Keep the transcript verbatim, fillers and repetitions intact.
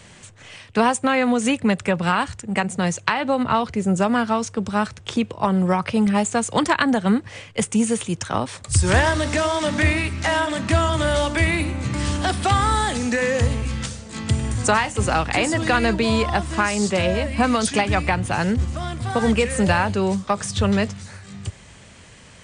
Du hast neue Musik mitgebracht, ein ganz neues Album auch, diesen Sommer rausgebracht. Keep on Rocking heißt das. Unter anderem ist dieses Lied drauf. So am I gonna be, am I gonna be a fine day. So heißt es auch. Ain't it gonna be a fine day? Hören wir uns gleich auch ganz an. Worum geht's denn da? Du rockst schon mit.